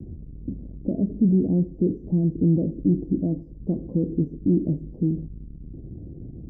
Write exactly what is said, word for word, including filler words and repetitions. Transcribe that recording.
The S P D R Straits Times Index E T F stock code is E S three.